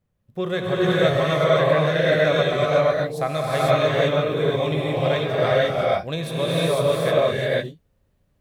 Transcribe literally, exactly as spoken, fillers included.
ପୁରରେ ଘଟିଥିବା ଗଣହତ୍ୟାକାଣ୍ଡରେ ସାନ ଭାଇମାନେ ଭାଇମାନଙ୍କୁ ଭଉଣୀକୁ ହରାଇଥିବା ଉଣେଇଶ ବର୍ଷୀୟ ଅଧିକାରୀ